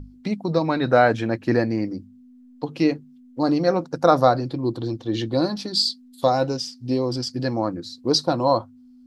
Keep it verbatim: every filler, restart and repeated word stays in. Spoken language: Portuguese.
pico da humanidade naquele anime. Porque o anime é travado entre lutas entre gigantes, fadas, deuses e demônios. O Escanor